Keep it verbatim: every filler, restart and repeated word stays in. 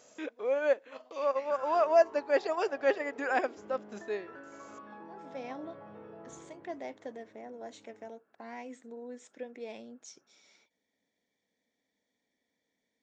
Wait, wait. What, what, what's the question? What's the question? Dude, I have stuff to say. Uma vela. Eu sou sempre adepta da vela. Eu acho que a vela traz luz pro ambiente.